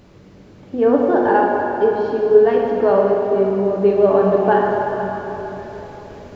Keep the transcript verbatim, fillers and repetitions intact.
He also asked if she would like to go out with him while they were on the bus.